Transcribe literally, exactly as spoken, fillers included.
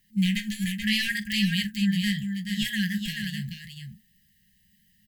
நெடுந்தூர பிரயாணத்தை மேற்கொள்ளுதல் இயலாத காரியம்.